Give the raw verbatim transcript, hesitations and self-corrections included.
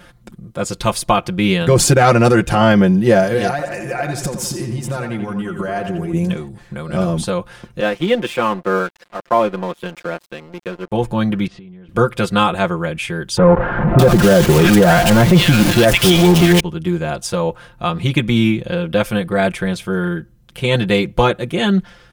that's a tough spot to be in. Go sit out another time, and yeah, yeah. I, I just don't see, he's not anywhere near graduating. No, no, no. Um, so yeah, he and Deshaun Burke are probably the most interesting because they're both going to be seniors. Burke does not have a red shirt, so he'd have to graduate. Yeah, and I think he, he actually will be able to do that. So um, he could be a definite grad transfer candidate, but again,